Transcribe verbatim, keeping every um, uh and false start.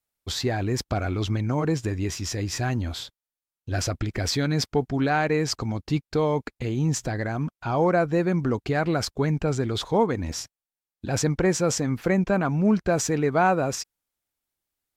sociales para los menores de dieciséis años. Las aplicaciones populares como TikTok e Instagram ahora deben bloquear las cuentas de los jóvenes. Las empresas se enfrentan a multas elevadas